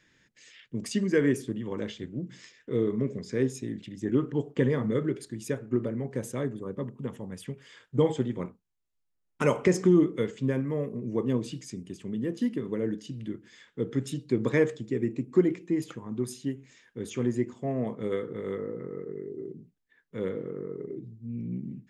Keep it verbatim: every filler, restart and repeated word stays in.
Donc, si vous avez ce livre-là chez vous, euh, mon conseil, c'est utilisez-le pour caler un meuble, parce qu'il sert globalement qu'à ça, et vous n'aurez pas beaucoup d'informations dans ce livre-là. Alors, qu'est-ce que, euh, finalement, on voit bien aussi que c'est une question médiatique. Voilà le type de euh, petite brève qui, qui avait été collectée sur un dossier euh, sur les écrans euh, euh, euh,